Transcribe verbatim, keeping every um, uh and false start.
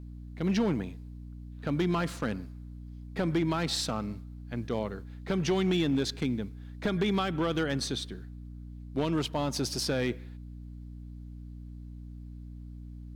Come and join me. Come be my friend. Come be my son and daughter. Come join me in this kingdom. Come be my brother and sister. One response is to say,